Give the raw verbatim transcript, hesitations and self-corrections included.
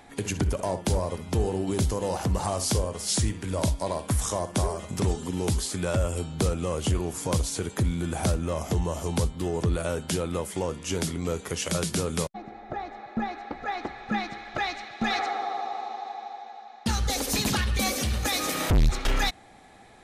جبت ابار الدور وين تروح محاصر سيبلا راك في خطر دروك لوك سلعه بلا جيرو فار سيركل الحاله حما حما الدور العجله فلا جنجل ما كاش عداله